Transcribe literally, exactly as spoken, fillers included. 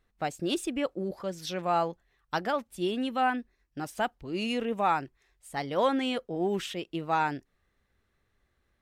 во сне себе ухо сживал, а Галтень Иван, носопыр Иван, соленые уши Иван.